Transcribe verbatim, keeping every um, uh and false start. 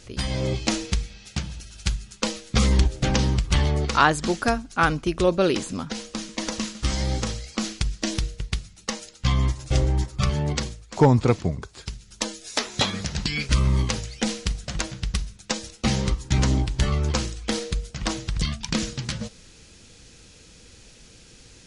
Azbuka antiglobalizma. Kontrapunkt.